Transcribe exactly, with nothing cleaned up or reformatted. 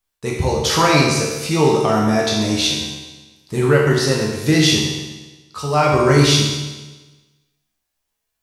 They pulled trains that fueled our imagination. They represented vision, collaboration,